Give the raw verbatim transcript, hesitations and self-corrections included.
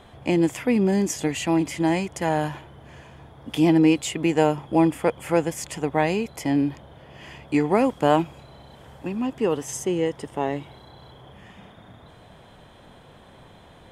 And the three moons that are showing tonight, uh, Ganymede should be the one furthest to the right, and Europa, we might be able to see it if I